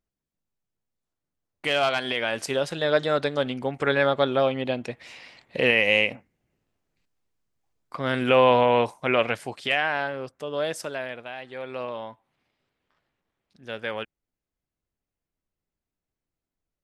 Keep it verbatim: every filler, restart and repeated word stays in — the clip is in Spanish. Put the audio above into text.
Que lo hagan legal. Si lo hacen legal, yo no tengo ningún problema con los inmigrantes. Eh, con los, con los refugiados, todo eso, la verdad, yo lo, lo devolví.